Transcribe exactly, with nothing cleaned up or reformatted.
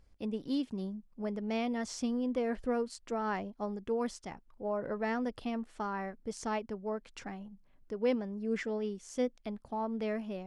In the evening, when the men are singing their throats dry on the doorstep or around the campfire beside the work train, the women usually sit and comb their hair.